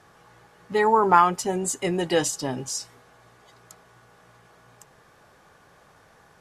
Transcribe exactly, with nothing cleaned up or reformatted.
There were mountains in the distance.